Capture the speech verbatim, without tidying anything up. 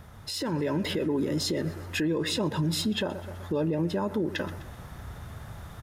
项梁铁路沿线只有向腾西站和梁家渡站。